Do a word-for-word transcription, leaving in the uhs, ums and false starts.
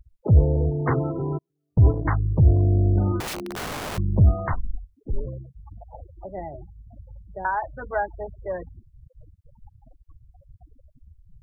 Okay, that for breakfast, good.